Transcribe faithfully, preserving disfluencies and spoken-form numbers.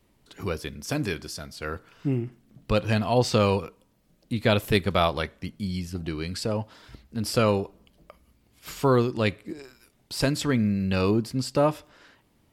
who has the incentive to censor. Hmm. But then also you got to think about like the ease of doing so. And so for like censoring nodes and stuff,